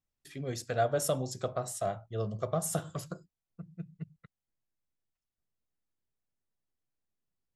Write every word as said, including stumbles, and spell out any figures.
filme, eu esperava essa música passar e ela nunca passava.